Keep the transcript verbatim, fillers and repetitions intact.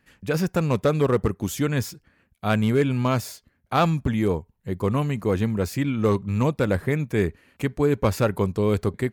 Ya se están notando repercusiones a nivel más amplio, económico, allí en Brasil. ¿Lo nota la gente? ¿Qué puede pasar con todo esto? ¿Qué